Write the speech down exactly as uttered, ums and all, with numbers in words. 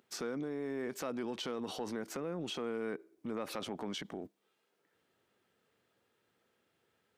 ציין היצע הדירות שהמחוז מייצר היום, או שלדעתך יש מקום לשיפור?